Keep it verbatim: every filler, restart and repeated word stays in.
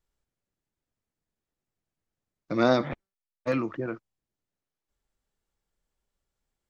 تمام. حلو كده.